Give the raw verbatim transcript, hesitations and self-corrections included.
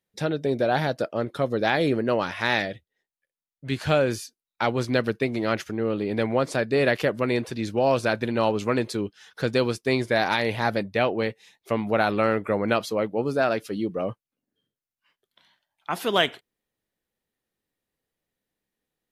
a ton of things that I had to uncover that I didn't even know I had because I was never thinking entrepreneurially. And then once I did, I kept running into these walls that I didn't know I was running to because there was things that I haven't dealt with from what I learned growing up. So like, what was that like for you, bro? I feel like